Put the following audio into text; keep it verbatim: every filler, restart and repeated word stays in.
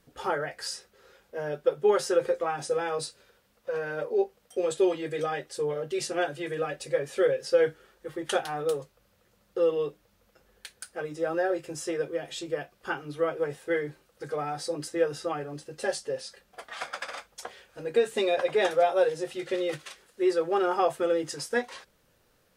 Pyrex. Uh, but borosilicate glass allows uh, all, almost all U V light, or a decent amount of U V light, to go through it. So if we put our little, little L E D on there, we can see that we actually get patterns right the way through the glass onto the other side, onto the test disc. And the good thing again about that is if you can use, these are one and a half millimeters thick,